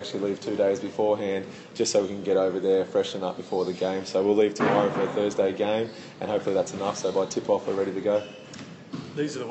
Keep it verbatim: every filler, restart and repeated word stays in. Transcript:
Actually leave two days beforehand just so we can get over there, freshen up before the game. So we'll leave tomorrow for a Thursday game, and hopefully that's enough. So by tip-off, we're ready to go. These are the